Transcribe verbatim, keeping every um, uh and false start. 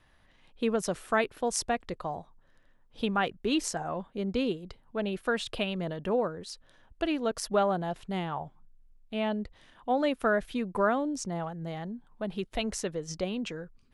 He was a frightful spectacle. He might be so, indeed, when he first came in doors, but he looks well enough now, and only for a few groans now and then, when he thinks of his danger,